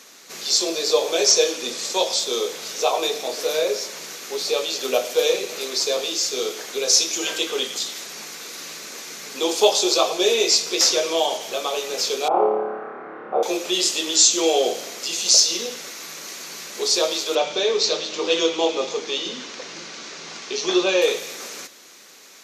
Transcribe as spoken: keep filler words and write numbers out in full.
qui sont désormais celles des forces armées françaises au service de la paix et au service de la sécurité collective. Nos forces armées, et spécialement la Marine nationale, accomplissent des missions difficiles au service de la paix, au service du rayonnement de notre pays. Et je voudrais